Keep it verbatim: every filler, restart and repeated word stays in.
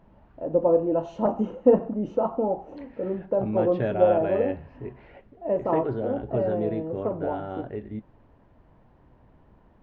eh, dopo averli lasciati diciamo per un tempo considerevole. Sì. Sai Esatto, cosa, cosa mi e sono buoni, ricorda? sì. Eh,